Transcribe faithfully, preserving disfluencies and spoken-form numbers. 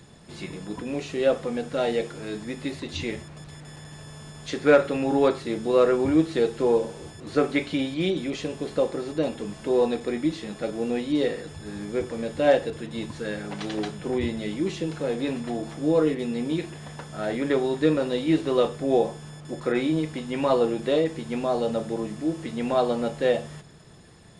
Бо тому що я пам'ятаю, як у дві тисячі четвертому році була революція, то завдяки їй Ющенко став президентом. То не перебільшення, так воно є. Ви пам'ятаєте, тоді це було отруєння Ющенка, він був хворий, він не міг. А Юлія Володимирівна їздила по Україні, піднімала людей, піднімала на боротьбу, піднімала на те,